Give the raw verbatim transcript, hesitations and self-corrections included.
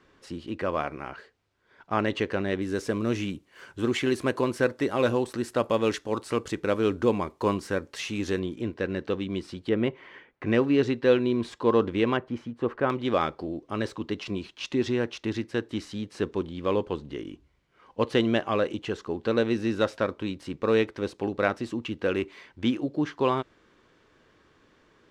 i kavárnách. A nečekané vize se množí. Zrušili jsme koncerty, ale houslista Pavel Šporcl připravil doma koncert šířený internetovými sítěmi k neuvěřitelným skoro dvěma tisícovkám diváků a neskutečných čtyřicet čtyři tisíc se podívalo později. Oceňme ale i Českou televizi za startující projekt ve spolupráci s učiteli, výuku školám.